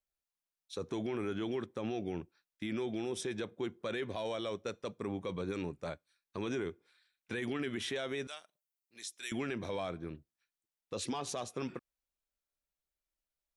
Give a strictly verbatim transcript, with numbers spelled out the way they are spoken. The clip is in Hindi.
सतोगुण, रजोगुण, तमोगुण, तीनों गुणों से जब कोई परे भाव वाला होता है तब प्रभु का भजन होता है, समझ रहे हो। त्रैगुण्य विषयावेदा, निस्त्रैगुण्य भवार्जुन, तस्मात् शास्त्रम